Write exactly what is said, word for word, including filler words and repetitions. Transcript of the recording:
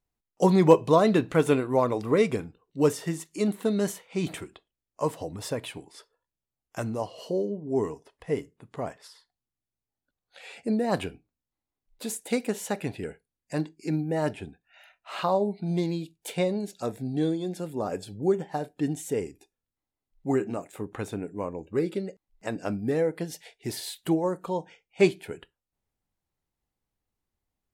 Only what blinded President Ronald Reagan was his infamous hatred of homosexuals, and the whole world paid the price. Imagine, just take a second here and imagine how many tens of millions of lives would have been saved were it not for President Ronald Reagan and America's historical hatred